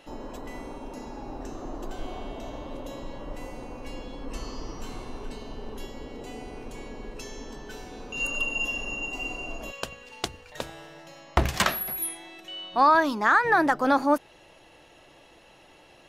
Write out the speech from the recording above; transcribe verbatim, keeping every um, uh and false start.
おい、なんなんだこの放送。